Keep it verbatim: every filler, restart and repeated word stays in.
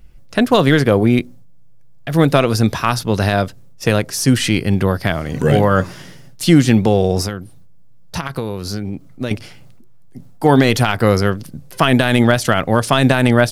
ten, twelve years ago, we everyone thought it was impossible to have, say, like sushi in Door County right. or fusion bowls or tacos and like gourmet tacos or fine dining restaurant or a fine dining restaurant